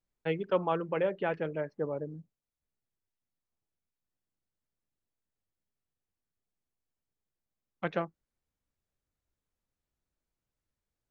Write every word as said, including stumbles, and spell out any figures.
आएगी तब मालूम पड़ेगा क्या चल रहा है इसके बारे में। अच्छा।